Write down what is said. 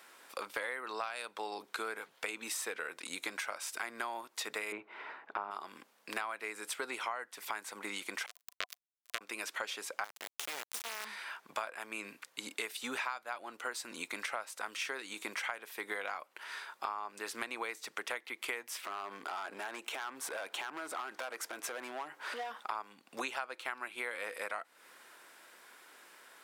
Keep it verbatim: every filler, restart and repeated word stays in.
a very reliable, good babysitter that you can trust. I know today, um, nowadays, it's really hard to find somebody that you can trust something as precious as But, I mean, if you have that one person that you can trust, I'm sure that you can try to figure it out. Um, there's many ways to protect your kids from uh, nanny cams. Uh, cameras aren't that expensive anymore. Yeah. Um, we have a camera here at, at our...